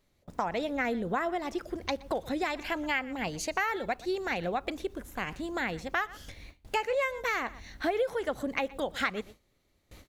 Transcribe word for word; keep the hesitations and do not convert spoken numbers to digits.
ต่อได้ยังไงหรือว่าเวลาที่คุณไอโกะเขาย้ายไปทำงานใหม่ใช่ป่ะหรือว่าที่ใหม่หรือว่าเป็นที่ปรึกษาที่ใหม่ใช่ป่ะแกก็ยังแบบเฮ้ยได้คุยกับคุณไอโกะผ่านใน